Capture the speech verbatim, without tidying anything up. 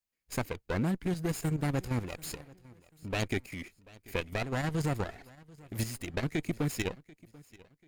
Ça fait pas mal plus de scènes dans votre enveloppe, ça. Banque Q. Faites valoir vos avoirs. Visitez banque q point c a.